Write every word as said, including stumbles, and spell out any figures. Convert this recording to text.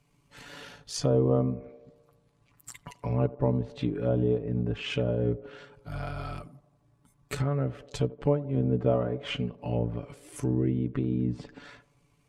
So um, I promised you earlier in the show uh, kind of to point you in the direction of freebies